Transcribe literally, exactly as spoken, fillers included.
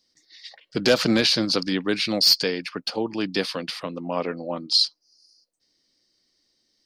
The definitions of the original stage were totally different from the modern ones.